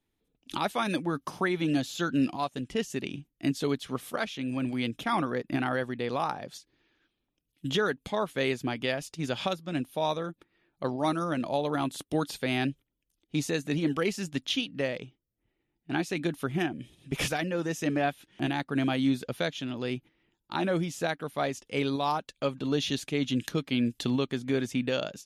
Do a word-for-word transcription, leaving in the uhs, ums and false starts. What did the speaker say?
I find that we're craving a certain authenticity, and so it's refreshing when we encounter it in our everyday lives. Jared Parfait is my guest. He's a husband and father, a runner and all-around sports fan. He says that he embraces the cheat day. And I say good for him, because I know this M F, an acronym I use affectionately. I know he sacrificed a lot of delicious Cajun cooking to look as good as he does.